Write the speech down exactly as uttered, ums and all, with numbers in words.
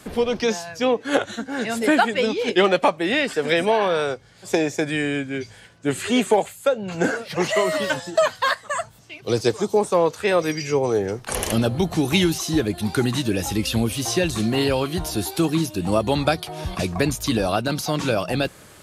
Pour nos questions. Et on n'est pas payé. Et on n'a pas payé, c'est vraiment... Euh, c'est du, du, du free for fun. On était plus concentrés en début de journée. Hein. On a beaucoup ri aussi avec une comédie de la sélection officielle The Meyerowitz Stories de Noah Baumbach avec Ben Stiller, Adam Sandler, Emma...